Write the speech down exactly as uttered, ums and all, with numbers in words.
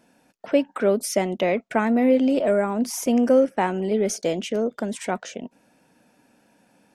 Quick growth centered primarily around single family residential construction.